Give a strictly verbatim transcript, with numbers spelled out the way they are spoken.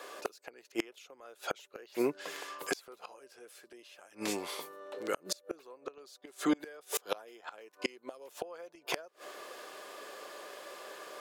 Das kann ich dir jetzt schon mal versprechen. Es wird heute für dich ein ganz besonderes Gefühl der Freiheit geben. Aber vorher die Kerzen.